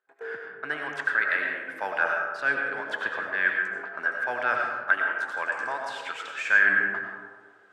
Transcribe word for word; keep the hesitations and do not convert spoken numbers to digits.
And then you want to create a new folder. So you want to click on new, and then folder, and you want to call it mods, just as shown.